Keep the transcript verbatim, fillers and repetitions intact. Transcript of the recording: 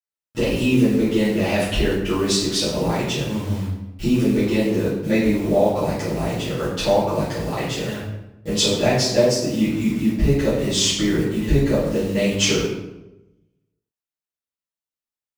that he even began to have characteristics of Elijah. Mm-hmm. He even began to maybe walk like Elijah or talk like Elijah. Yeah. And so that's that's the you, you you pick up his spirit, you pick up the nature